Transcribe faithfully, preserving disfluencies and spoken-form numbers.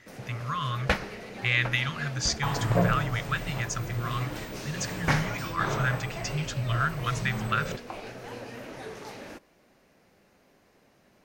something wrong and they don't have the skills to evaluate when they get something wrong, then it's going to be really hard for them to continue to learn once they've left